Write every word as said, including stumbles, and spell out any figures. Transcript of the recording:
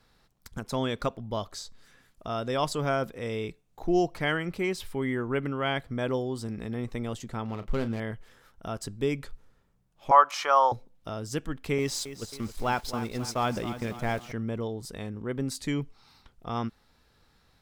That's only a couple bucks. Uh, they also have a cool carrying case for your ribbon rack, medals, and, and anything else you kind of want to put in there. Uh, it's a big hard shell uh, zippered case with some flaps on the inside that you can attach your medals and ribbons to. Um,